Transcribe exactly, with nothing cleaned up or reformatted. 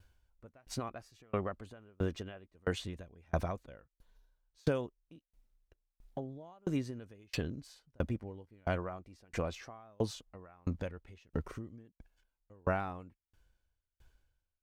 but that's not necessarily representative of the genetic diversity that we have out there. So a lot of these innovations that people are looking at around decentralized trials, around better patient recruitment, around